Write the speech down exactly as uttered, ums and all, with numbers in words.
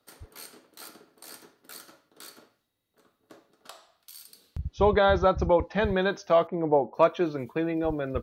So guys, that's about ten minutes talking about clutches and cleaning them and the